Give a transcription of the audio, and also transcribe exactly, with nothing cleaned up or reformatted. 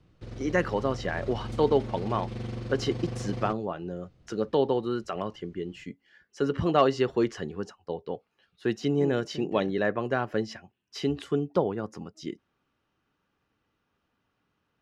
一戴口罩起来，哇，痘痘狂冒，而且一值班完呢，整个痘痘都是长到天边去，甚至碰到一些灰尘也会长痘痘。所以今天呢，请婉仪来帮大家分享青春痘要怎么解。